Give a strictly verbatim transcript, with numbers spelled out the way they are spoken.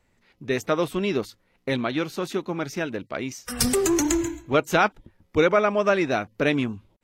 De Estados Unidos, el mayor socio comercial del país. WhatsApp prueba la modalidad Premium.